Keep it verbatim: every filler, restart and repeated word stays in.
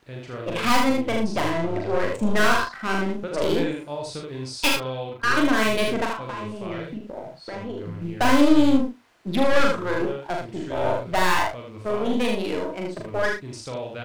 it hasn't been done, or it's not commonplace. Let's go ahead and also install. I mind it's about finding your people, right? Finding your group of people that believe in you and support. Install that.